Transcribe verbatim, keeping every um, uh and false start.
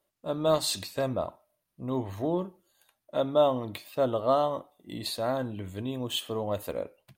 Ama seg tama n ugbur ama deg talɣa yesɛan lebni usefru atrar.